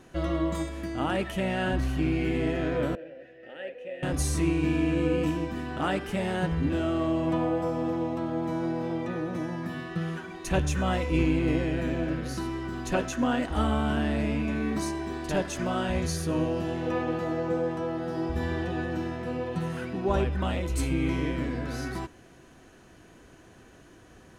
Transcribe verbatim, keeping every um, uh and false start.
I can't hear, I can't see, I can't know. Touch my ears, touch my eyes, touch my soul. Wipe my tears,